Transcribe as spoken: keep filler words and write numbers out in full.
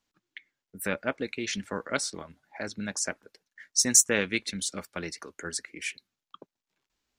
The application for asylum has been accepted, since they are victims of political persecution.